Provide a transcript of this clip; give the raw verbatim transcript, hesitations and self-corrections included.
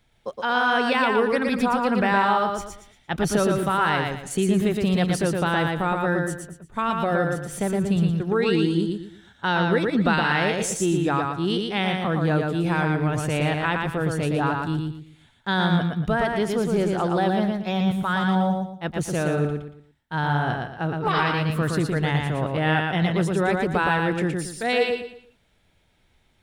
Uh, yeah, yeah we're, we're going to be talking about episode five, season fifteen, episode five, Proverbs, Proverbs seventeen three, uh, written by Steve Yockey, and, or Yoki, however you want to say it. I prefer to say Yockey. Um, but this was his eleventh and final episode uh, of writing for Supernatural. Yeah, and it was directed by Richard Speight.